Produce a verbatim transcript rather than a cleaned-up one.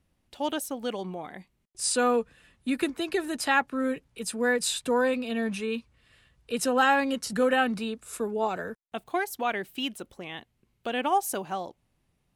told us a little more. So you can think of the taproot, it's where it's storing energy. It's allowing it to go down deep for water. Of course, water feeds a plant, but it also helps.